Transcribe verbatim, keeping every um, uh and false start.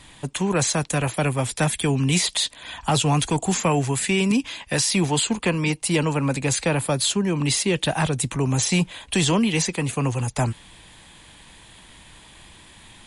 tora sa tarafaravavitafika ao minisitra. Azo antoka koa fa ho voafehiny sy ho voasoroka ny mety anaovan'ny Madagasikara fahadisoana eo amin'ny sehatra ara-diplomasia toy izao ny resaka ny fanaovana taminy.